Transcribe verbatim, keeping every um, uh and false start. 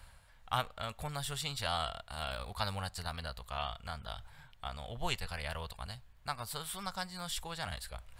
ああこんな初心者あお金もらっちゃダメだとか、なんだあの覚えてからやろうとかね、なんか そ, そんな感じの思考じゃないですか。